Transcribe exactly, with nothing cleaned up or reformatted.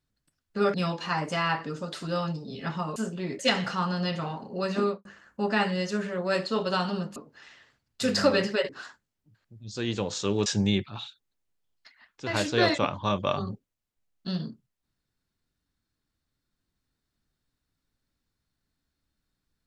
比如说牛排加，比如说土豆泥，然后自律健康的那种，我就我感觉就是我也做不到那么多，就特别嗯，特别。是一种食物吃腻吧，这还是要但是对，转换吧。嗯嗯，